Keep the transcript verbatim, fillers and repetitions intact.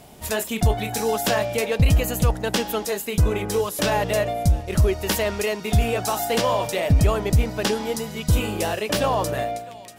Svensk hiphop lite råsäker. Jag dricker sen slocknar typ som tändstickor i blåsväder. Er skit är sämre än det leva, stäng av den. Jag är med pimpen ungen i Ikea-reklamen.